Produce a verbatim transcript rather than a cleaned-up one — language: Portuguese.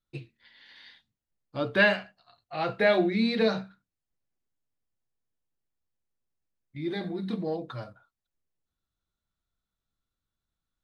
Até, até o Ira. Ira é muito bom, cara.